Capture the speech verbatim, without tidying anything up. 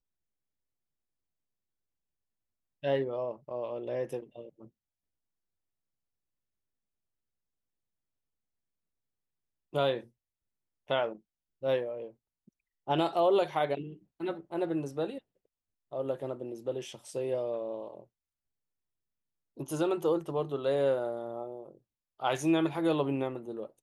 ايوه اه اه، اللي هي تبقى. ايوه فعلا. ايوه ايوه. انا اقول لك حاجه، انا انا أنا بالنسبه لي، اقول لك انا بالنسبه لي الشخصيه، انت زي ما انت قلت برضو اللي هي عايزين نعمل حاجه يلا بينا نعمل دلوقتي.